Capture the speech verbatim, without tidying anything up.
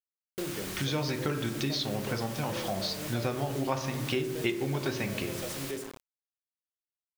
Plusieurs écoles de thé sont représentées en France, notamment Urasenke et Omotesenke.